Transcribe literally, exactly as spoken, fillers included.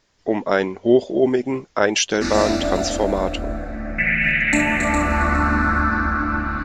um einen hochohmigen, einstellbaren Transformator.